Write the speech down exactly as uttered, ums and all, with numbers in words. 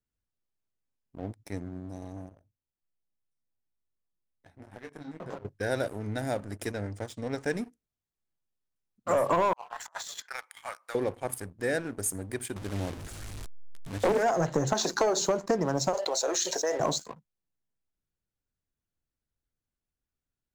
ممكن آه، احنا الحاجات اللي انت قلتها لا قلناها قبل كده ما ينفعش نقولها تاني. اه بس اه ما ينفعش تلعب بحر- دولة بحرف الدال بس ما تجيبش الدنمارك. ماشي. ايوه لا، ما انت ما ينفعش تكرر السؤال تاني، ما انا سالته ما سالوش انت تاني اصلا.